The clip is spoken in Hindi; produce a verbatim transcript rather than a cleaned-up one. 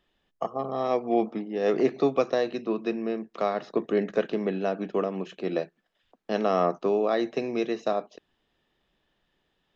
हाँ वो भी है। एक तो पता है कि दो दिन में कार्ड्स को प्रिंट करके मिलना भी थोड़ा मुश्किल है है ना। तो आई थिंक मेरे हिसाब से